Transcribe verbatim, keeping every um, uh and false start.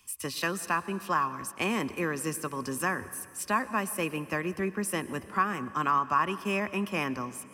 to show-stopping flowers and irresistible desserts, start by saving thirty-three percent with Prime on all body care and candles.